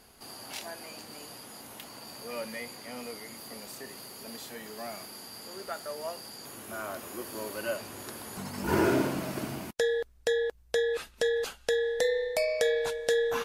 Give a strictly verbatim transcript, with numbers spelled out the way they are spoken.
My name Nate. Well, Nate, you don't look like you from the city. Let me show you around. So we about to walk? Nah, look over there.